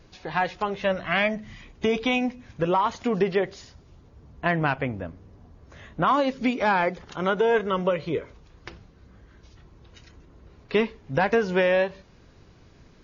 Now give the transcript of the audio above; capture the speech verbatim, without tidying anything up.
hash function and taking the last two digits and mapping them. Now if we add another number here, okay, that is where